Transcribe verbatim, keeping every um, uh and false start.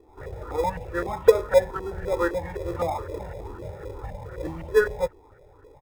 शेवटच्या काही समितीच्या बैठकीत सुद्धा